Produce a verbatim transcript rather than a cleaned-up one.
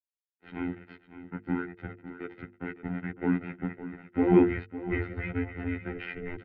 Always, always leaving anything shit.